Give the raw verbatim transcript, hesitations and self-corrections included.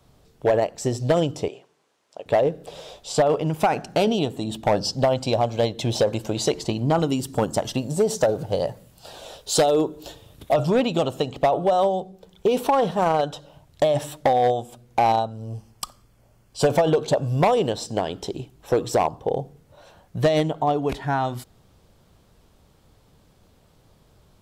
when x is ninety. Okay, so in fact any of these points, ninety, one hundred eighty-two, seventy-three, sixty, none of these points actually exist over here. So I've really got to think about, well, if I had f of, um, so if I looked at minus ninety, for example, then I would have